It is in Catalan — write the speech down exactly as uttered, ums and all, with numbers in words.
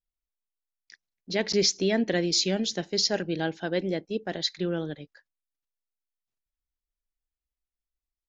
Ja existien tradicions de fer servir l'alfabet llatí per escriure el grec.